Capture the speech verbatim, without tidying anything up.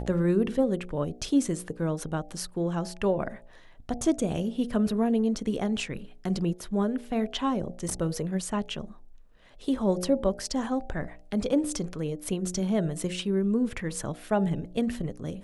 The rude village boy teases the girls about the schoolhouse door, but today he comes running into the entry and meets one fair child disposing her satchel. He holds her books to help her, and instantly it seems to him as if she removed herself from him infinitely.